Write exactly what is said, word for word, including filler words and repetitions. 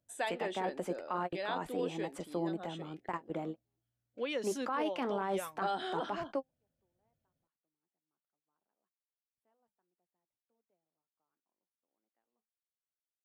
sitä käyttäisit aikaa siihen, että se suunnitelma on täydellinen. Niin kaikenlaista tapahtuu.